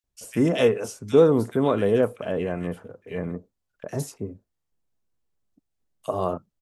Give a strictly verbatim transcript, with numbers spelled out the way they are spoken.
في أصل الدول المسلمة قليلة في يعني يعني في آسيا. اه